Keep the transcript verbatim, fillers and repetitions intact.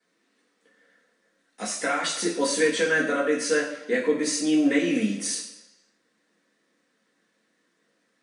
A strážci osvědčené tradice jakoby s ním nejvíc.